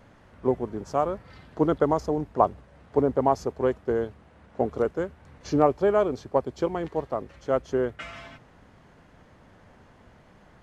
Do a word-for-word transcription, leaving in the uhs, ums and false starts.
locuri din țară, punem pe masă un plan, punem pe masă proiecte concrete și, în al treilea rând, și poate cel mai important, ceea ce